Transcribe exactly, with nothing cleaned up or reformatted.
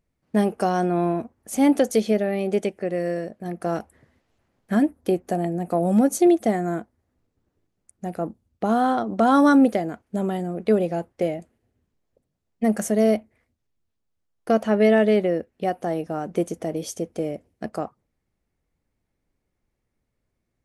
なんかあの、千と千尋に出てくる、なんか、なんて言ったらいいの、なんかお餅みたいな、なんかバー、バーワンみたいな名前の料理があって、なんかそれが食べられる屋台が出てたりしてて、なんか、